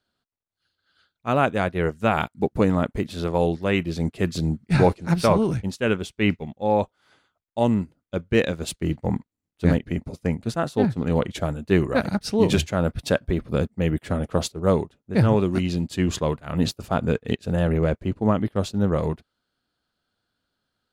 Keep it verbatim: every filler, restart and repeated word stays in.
I like the idea of that, but putting like pictures of old ladies and kids and walking yeah, the dog instead of a speed bump, or on a bit of a speed bump to yeah. make people think, because that's ultimately yeah. what you're trying to do, right? Yeah, absolutely. You're just trying to protect people that are maybe trying to cross the road. There's yeah. no other reason to slow down. It's the fact that it's an area where people might be crossing the road.